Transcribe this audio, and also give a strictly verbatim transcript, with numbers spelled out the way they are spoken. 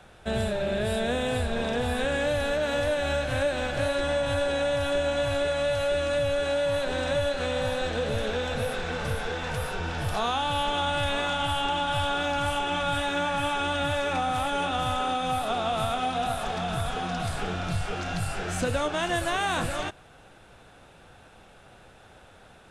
صدا منه نه